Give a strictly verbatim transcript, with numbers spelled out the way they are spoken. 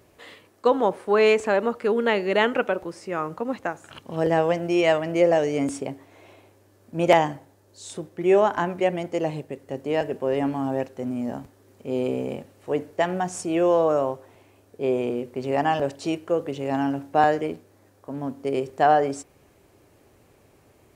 ¿Cómo fue? Sabemos que hubo una gran repercusión. ¿Cómo estás? Hola, buen día, buen día a la audiencia. Mira, suplió ampliamente las expectativas que podíamos haber tenido. Eh, fue tan masivo eh, que llegaran los chicos, que llegaran los padres, como te estaba diciendo.